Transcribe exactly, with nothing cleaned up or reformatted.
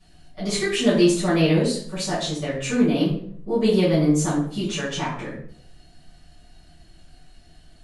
A description of these tornadoes, for such is their true name, will be given in some future chapter.